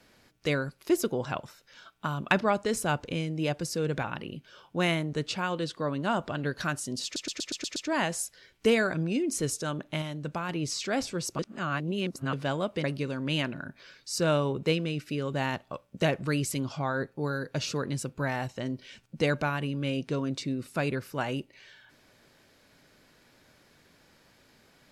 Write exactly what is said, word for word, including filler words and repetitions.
their physical health. Um, I brought this up in the episode about body. When the child is growing up under constant st- st- st- stress, their immune system and the body's stress response not needs not develop in a regular manner. So they may feel that that racing heart or a shortness of breath, and their body may go into fight or flight.